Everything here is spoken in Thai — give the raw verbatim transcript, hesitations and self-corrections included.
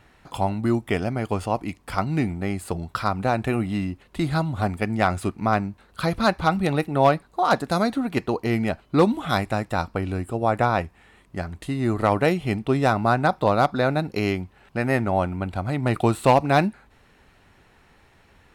ของบิลเกตและ Microsoft อีกครั้งหนึ่งในสงครามด้านเทคโนโลยีที่ห้ำหั่นกันอย่างสุดมันใครพลาดพลั้งเพียงเล็กน้อยก็อาจจะทำให้ธุรกิจตัวเองเนี่ยล้มหายตายจากไปเลยก็ว่าได้อย่างที่เราได้เห็นตัวอย่างมานับต่อนับแล้วนั่นเองและแน่นอนมันทำให้ Microsoft นั้น